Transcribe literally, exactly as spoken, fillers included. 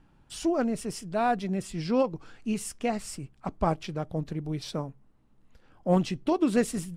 sua necessidade nesse jogo e esquece a parte da contribuição. Onde todos esses